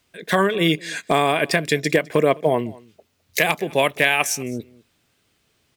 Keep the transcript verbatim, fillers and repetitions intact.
currently uh, attempting to get put up on Apple Podcasts and